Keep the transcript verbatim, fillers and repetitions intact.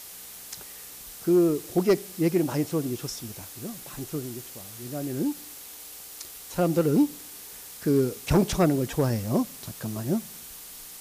그 고객 얘기를 많이 들어주는 게 좋습니다. 그죠? 많이 들어주는 게 좋아. 왜냐하면은 사람들은 그 경청하는 걸 좋아해요. 잠깐만요.